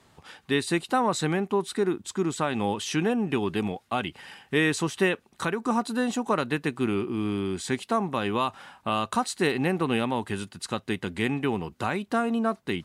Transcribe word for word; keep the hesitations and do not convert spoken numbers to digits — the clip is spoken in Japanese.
で石炭はセメントをつける作る際の主燃料でもあり、えー、そして火力発電所から出てくる石炭灰はあかつて粘土の山を削って使っていた原料の代替になってい